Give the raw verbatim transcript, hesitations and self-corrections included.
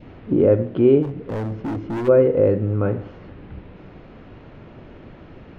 E M K M C C Y and MICE